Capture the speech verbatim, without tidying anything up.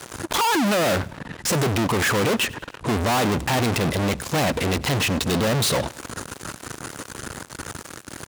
"Pawn her," said the Duke of Shoreditch, who vied with Paddington and Nick Clamp in attention to the damsel.